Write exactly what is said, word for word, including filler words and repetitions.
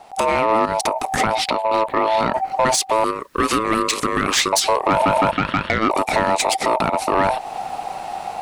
The arrow that the crashed up over must be within range of the Martians' hot weapon, and the carriage was pulled out of the way.